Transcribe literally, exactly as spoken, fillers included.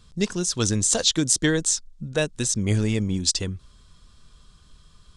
Nicholas was in such good spirits that this merely amused him.